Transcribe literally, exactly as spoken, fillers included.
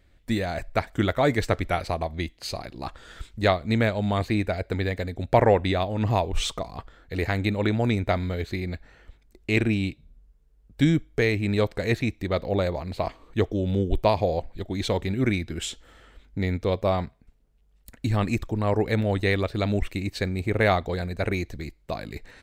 tie, että kyllä kaikesta pitää saada vitsailla. Ja nimenomaan siitä, että mitenkä niin kuin parodia on hauskaa. Eli hänkin oli monin tämmöisiin eri tyyppeihin, jotka esittivät olevansa joku muu taho, joku isokin yritys, niin tuota, ihan itkunauru emojeilla sillä muski itse niihin reagoi ja niitä retweettaili.